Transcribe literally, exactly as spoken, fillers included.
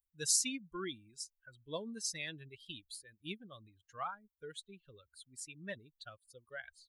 The sea breeze has blown the sand into heaps, and even on these dry, thirsty hillocks we see many tufts of grass.